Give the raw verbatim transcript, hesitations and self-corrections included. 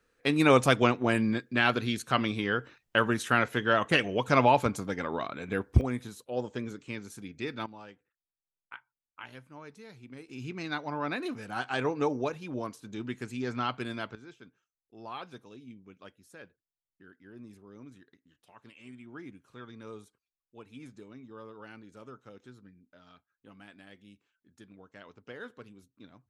And, you know, it's like when, when now that he's coming here, everybody's trying to figure out, okay, well, what kind of offense are they going to run? And they're pointing to all the things that Kansas City did. And I'm like, I, I have no idea. He may he may not want to run any of it. I, I don't know what he wants to do because he has not been in that position. Logically, you would, like you said, you're you're in these rooms, you're, you're talking to Andy Reid, who clearly knows what he's doing. You're around these other coaches. I mean, uh, you know, Matt Nagy, it didn't work out with the Bears, but he was, you know,